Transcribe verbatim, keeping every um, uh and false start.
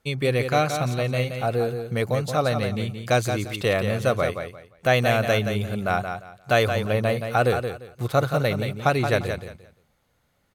नि बेरेखा सानलायनाय आरो मेगन सालायनायनि गाज्रि फिथाइयानो जाबाय दायना दायनि होनना दाय हमलायनाय आरो बुथारहोनायनि फारि जादों।